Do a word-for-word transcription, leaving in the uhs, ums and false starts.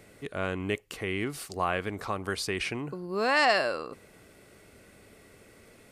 uh, Nick Cave live in conversation. Whoa.